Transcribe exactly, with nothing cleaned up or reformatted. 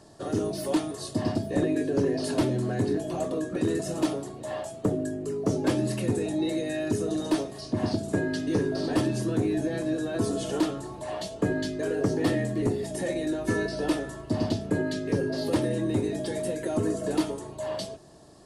I know folks, that nigga do that talking, man, just pop up in his tongue. I just kept that nigga ass alone. Yeah, I might just smoke his ass just like some strong. Got a bad bitch, taking off her thumb. Yeah, fuck that nigga, Drake take off his dumb.